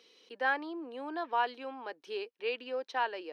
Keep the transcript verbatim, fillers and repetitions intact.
इदानीं न्यून वाल्यूम् मध्ये रेडियो चालय।